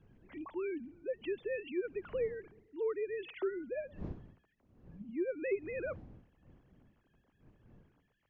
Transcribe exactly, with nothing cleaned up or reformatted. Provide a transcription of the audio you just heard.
conclude that just as you have declared, Lord, it is true that you have made man up